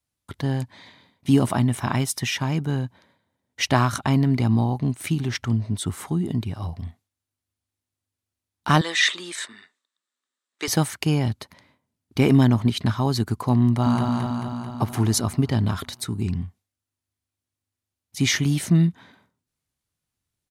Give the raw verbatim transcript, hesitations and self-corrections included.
wie auf eine vereiste Scheibe, stach einem der Morgen viele Stunden zu früh in die Augen. Alle schliefen, bis auf Gerd, der immer noch nicht nach Hause gekommen war, obwohl es auf Mitternacht zuging. Sie schliefen